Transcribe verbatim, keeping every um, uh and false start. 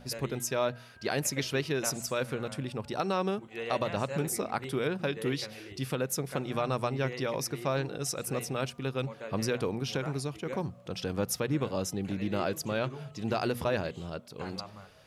Potenzial. Die einzige Schwäche ist im Zweifel natürlich noch die Annahme, aber da hat Münster aktuell halt durch die Verletzung von Ivana Wanjak, die ja ausgefallen ist als Nationalspielerin, haben sie halt da umgestellt und gesagt, ja komm, dann stellen wir zwei Liberas neben die Lina Alsmeyer, die dann da alle Freiheiten hat. Und